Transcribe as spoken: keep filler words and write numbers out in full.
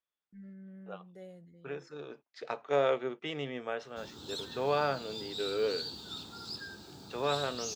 음 네네. 그래서 저 아까 그 B님이 말씀하신 대로 좋아하는 일을 좋아하는